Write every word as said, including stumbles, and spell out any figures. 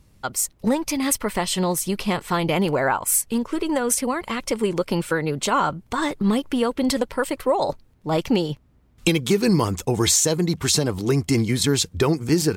LinkedIn has professionals you can't find anywhere else, including those who aren't actively looking for a new job, but might be open to the perfect role, like me. In a given month, over seventy percent of LinkedIn users don't visit